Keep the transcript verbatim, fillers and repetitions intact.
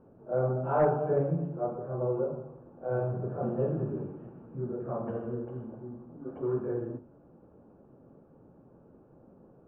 Um, as changed, as become older, and you become inevitably, you become, you, you, you, you,